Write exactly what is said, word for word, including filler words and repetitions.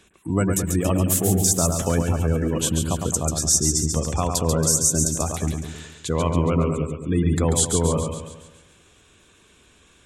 relatively uninformed standpoint, having only watched him a couple of times this season, but Pau Torres, the centre back, and Gerard Moreno, the leading goal scorer,